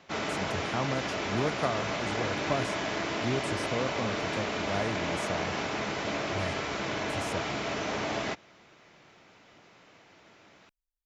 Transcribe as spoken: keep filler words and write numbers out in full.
into how much your car is worth, plus view its historical and projected value to decide when to sell.